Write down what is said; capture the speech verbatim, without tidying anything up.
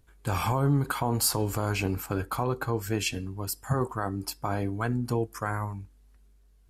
The home console version for the ColecoVision was programmed by Wendell Brown.